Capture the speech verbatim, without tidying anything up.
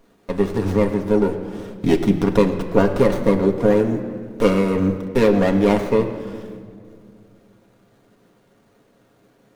das reservas de valor. E aqui, portanto, qualquer stablecoin é, é uma ameaça